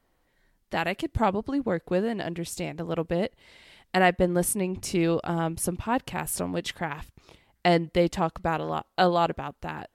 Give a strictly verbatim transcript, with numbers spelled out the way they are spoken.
that I could probably work with and understand a little bit. And I've been listening to um, some podcasts on witchcraft, and they talk about a lot, a lot about that.